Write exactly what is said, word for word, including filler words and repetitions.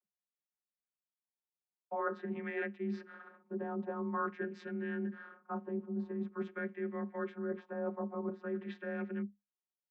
Arts and humanities, the downtown merchants, and then I think from the city's perspective, our Parks and Rec staff, our public safety staff, and